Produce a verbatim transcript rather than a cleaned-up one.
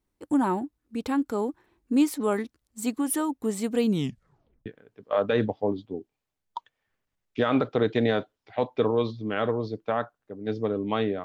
उनाव बिथांखौ miss world जिगुजौ गुजिब्रैनि تبقى دايبه خالص دوب. في عندك طريقتين، يا تحط الرز معيار الرز بتاعك بالنسبه للميه